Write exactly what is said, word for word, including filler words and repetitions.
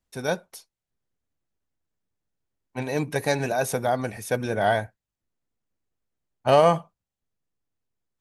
سادات. من امتى كان الاسد عامل حساب لرعاه؟ اه.